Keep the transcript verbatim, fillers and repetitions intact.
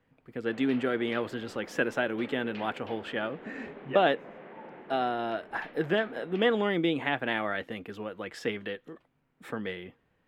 because I do enjoy being able to just like set aside a weekend and watch a whole show. Yep. But uh, them, The Mandalorian being half an hour, I think, is what like saved it for me.